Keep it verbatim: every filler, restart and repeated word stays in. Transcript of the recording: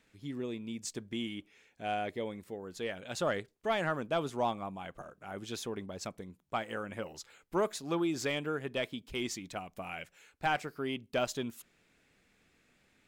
he really needs to be uh, going forward. So, yeah, uh, sorry, Brian Harman, that was wrong on my part. I was just sorting by something by Aaron Hills. Brooks, Louis, Xander, Hideki, Casey, top five. Patrick Reed, Dustin,